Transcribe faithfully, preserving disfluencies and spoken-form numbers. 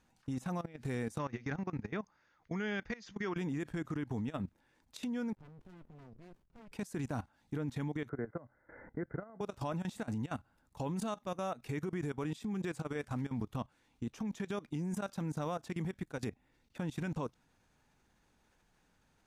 이 상황에 대해서 얘기를 한 건데요. 오늘 페이스북에 올린 이 대표의 글을 보면 친윤 캐슬이다 이런 제목의 글에서 이게 드라마보다 더한 현실 아니냐. 검사 아빠가 계급이 돼버린 신문제 사회의 단면부터 이 총체적 인사 참사와 책임 회피까지 현실은 더